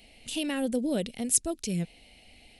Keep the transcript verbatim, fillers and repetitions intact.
came out of the wood and spoke to him.